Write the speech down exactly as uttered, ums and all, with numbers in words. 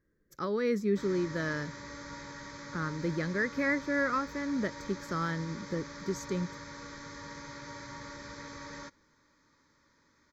It's always usually the um, the younger character often that takes on the distinct